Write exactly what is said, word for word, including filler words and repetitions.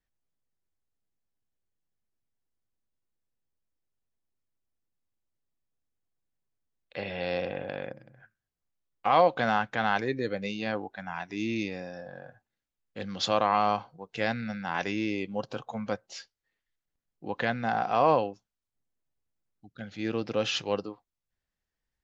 اه آه، كان كان عليه اليابانية، وكان عليه آه، المصارعة، وكان عليه مورتال كومبات، وكان اه وكان فيه رود رش برضو.